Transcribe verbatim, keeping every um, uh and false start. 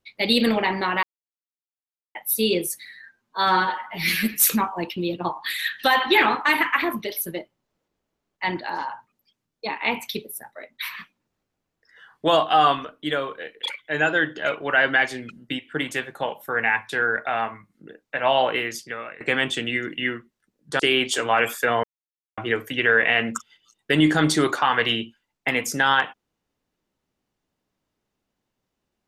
that even when I'm not at sea is, uh, it's not like me at all. But, you know, I, ha I have bits of it. And, uh, yeah, I have to keep it separate. Well, um, you know, another, uh, what I imagine be pretty difficult for an actor um, at all is, you know, like I mentioned, you, you stage a lot of film, you know, theater, and then you come to a comedy and it's not